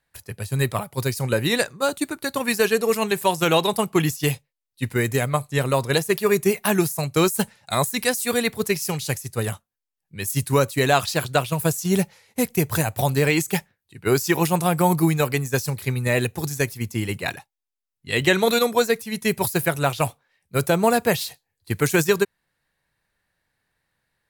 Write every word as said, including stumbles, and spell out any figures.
T'es passionné par la protection de la ville, bah tu peux peut-être envisager de rejoindre les forces de l'ordre en tant que policier. Tu peux aider à maintenir l'ordre et la sécurité à Los Santos, ainsi qu'assurer les protections de chaque citoyen. Mais si toi tu es à la recherche d'argent facile et que t'es prêt à prendre des risques, tu peux aussi rejoindre un gang ou une organisation criminelle pour des activités illégales. Il y a également de nombreuses activités pour se faire de l'argent, notamment la pêche. Tu peux choisir de...